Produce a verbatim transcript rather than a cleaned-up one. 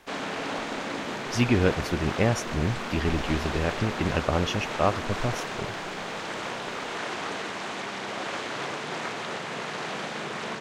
Sie gehörten zu den ersten, die religiöse Werke in albanischer Sprache verfassten.